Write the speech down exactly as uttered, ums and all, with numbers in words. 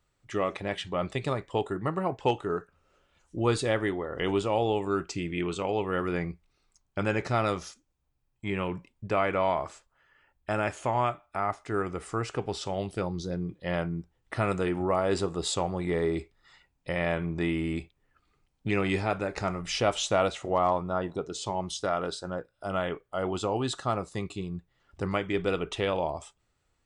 draw a connection, but I'm thinking like poker. Remember how poker was everywhere? It was all over T V. It was all over everything. And then it kind of, you know, died off. And I thought after the first couple Somm films and, and kind of the rise of the sommelier and the, you know, you had that kind of chef status for a while, and now you've got the Somm status. And I, and I, I was always kind of thinking there might be a bit of a tail off.